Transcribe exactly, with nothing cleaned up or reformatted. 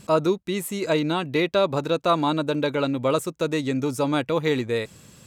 ಅದು ಪಿಸಿಐನ ಡೇಟಾ ಭದ್ರತಾ ಮಾನದಂಡಗಳನ್ನು ಬಳಸುತ್ತದೆ ಎಂದು ಝೊಮಾಟೊ ಹೇಳಿದೆ.